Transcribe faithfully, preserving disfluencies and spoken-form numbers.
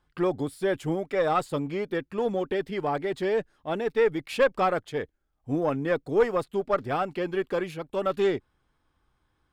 એટલો ગુસ્સે છું કે આ સંગીત એટલું મોટેથી વાગે છે અને તે વિક્ષેપકારક છે. હું અન્ય કોઈ વસ્તુ પર ધ્યાન કેન્દ્રિત કરી શકતો નથી.